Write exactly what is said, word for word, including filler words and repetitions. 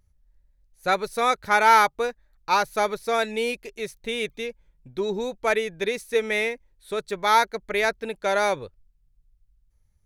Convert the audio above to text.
सबसँ खराप आ सबसँ नीक स्थिति दुहु परिदृश्यमे सोचबाक प्रयत्न करब।